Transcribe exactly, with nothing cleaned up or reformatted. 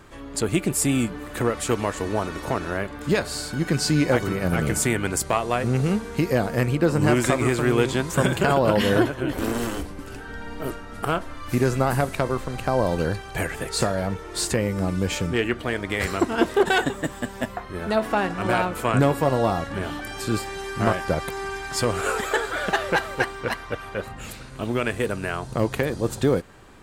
So he can see Corrupt Shield Marshal one in the corner, right? Yes, you can see every I can, enemy. I can see him in the spotlight. Mm-hmm. He, yeah, and he doesn't Losing have cover his from, religion from Kal-El there. uh, huh? He does not have cover from Kal-El there. Perfect. Sorry, I'm staying on mission. Yeah, you're playing the game. I'm, yeah. No fun I'm allowed. having fun. No fun allowed. Yeah. It's just All muck right. duck. So I'm going to hit him now. Okay, let's do it.